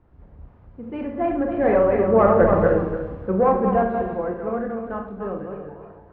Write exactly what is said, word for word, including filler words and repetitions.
You see, the same material is war purposes. The War Production Board has ordered us not to build it.